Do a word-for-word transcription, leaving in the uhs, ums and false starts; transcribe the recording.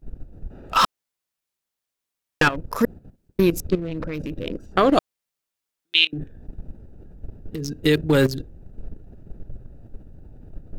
know, he's doing crazy things. I would. I mean, is it was